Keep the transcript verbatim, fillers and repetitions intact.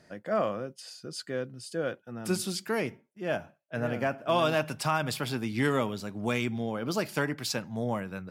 like, oh, that's that's good. Let's do it. And then this was great. Yeah. And then yeah. I got, oh, and at the time, especially the euro was like way more. It was like thirty percent more than